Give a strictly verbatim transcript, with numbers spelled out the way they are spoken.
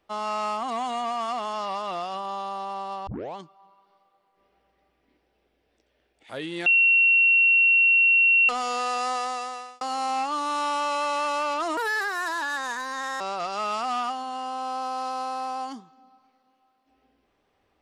حي